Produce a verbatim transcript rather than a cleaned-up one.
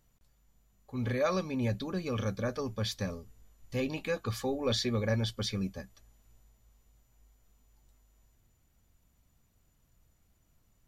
Conreà la miniatura i el retrat al pastel, tècnica que fou la seva gran especialitat.